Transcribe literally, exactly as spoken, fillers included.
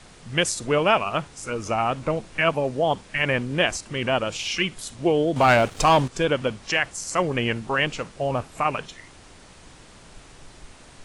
Miss Willella says I don't ever want any nest made out of sheep's wool by a tomtit of the Jacksonian branch of ornithology.